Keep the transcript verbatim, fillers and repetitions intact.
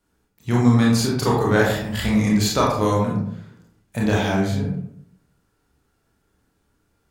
Jonge mensen trokken weg en gingen in de stad wonen en de huizen